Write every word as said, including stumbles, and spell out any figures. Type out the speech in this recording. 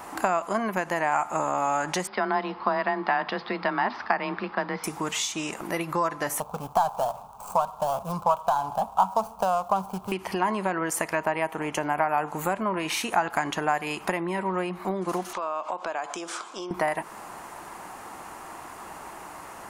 că în vederea uh, gestionării coerente a acestui demers, care implică desigur și rigori de securitate foarte importante, a fost uh, constituit la nivelul Secretariatului General al Guvernului și al Cancelariei Premierului un grup uh, operativ inter